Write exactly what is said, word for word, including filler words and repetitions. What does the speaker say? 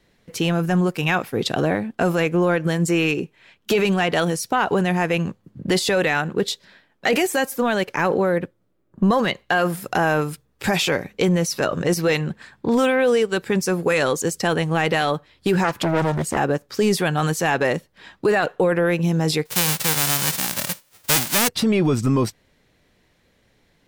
a team of them looking out for each other, of like Lord Lindsay giving Lydell his spot when they're having the showdown, which I guess that's the more like outward moment of of pressure in this film, is when literally the Prince of Wales is telling Lydell, you have to run on the Sabbath. Please run on the Sabbath, without ordering him as your king to run on the Sabbath. That to me was the most